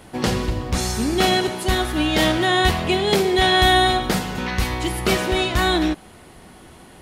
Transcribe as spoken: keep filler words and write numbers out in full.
He never tells me I'm not good enough, just gives me